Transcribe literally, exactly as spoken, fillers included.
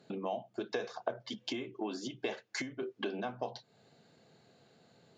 peut être appliqué aux hypercubes de n'importe